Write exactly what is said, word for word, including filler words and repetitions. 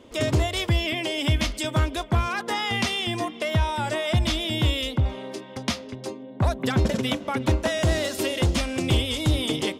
के मेरी वीणी विच वंग पा देनी मुटियारे नी ओ जट दी पग तेरे सिर चुन्नी